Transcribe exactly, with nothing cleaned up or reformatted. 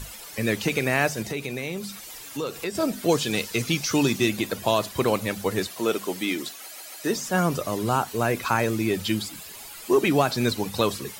and they're kicking ass and taking names. Look, it's unfortunate if he truly did get the pause put on him for his political views. This sounds a lot like Hialeah Juicy. We'll be watching this one closely.